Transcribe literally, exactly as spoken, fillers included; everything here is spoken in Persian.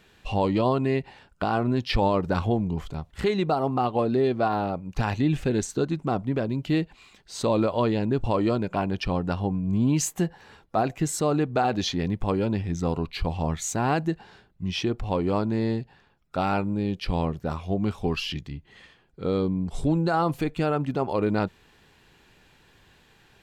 پایان قرن چهاردهم گفتم. خیلی برام مقاله و تحلیل فرستادید مبنی بر این که سال آینده پایان قرن چهاردهم نیست، بلکه سال بعدشه، یعنی پایان هزار و چهارصد میشه پایان قرن چهاردهم خورشیدی. خوندم، فکر کردم، دیدم آره نه